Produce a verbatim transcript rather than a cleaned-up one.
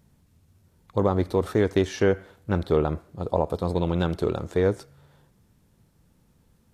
Orbán Viktor félt, és nem tőlem. Alapvetően azt gondolom, hogy nem tőlem félt.